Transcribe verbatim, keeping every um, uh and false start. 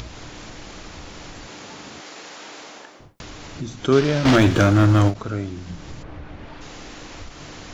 История Майдана на Украине.